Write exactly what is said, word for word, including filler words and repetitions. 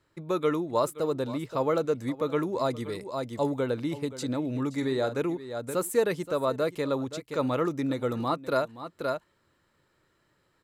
ದಿಬ್ಬಗಳು ವಾಸ್ತವದಲ್ಲಿ ಹವಳದ ದ್ವೀಪಗಳೂ ಆಗಿವೆ, ಅವುಗಳಲ್ಲಿ ಹೆಚ್ಚಿನವು ಮುಳುಗಿವೆಯಾದರೂ ಸಸ್ಯರಹಿತವಾದ ಕೆಲವು ಚಿಕ್ಕ ಮರಳುದಿಣ್ಣೆಗಳು ಮಾತ್ರ ಮಾತ್ರ